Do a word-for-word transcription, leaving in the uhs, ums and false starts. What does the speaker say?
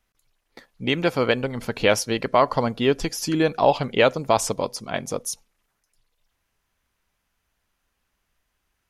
Neben der Verwendung im Verkehrswegebau kommen Geotextilien auch im Erd- und Wasserbau zum Einsatz.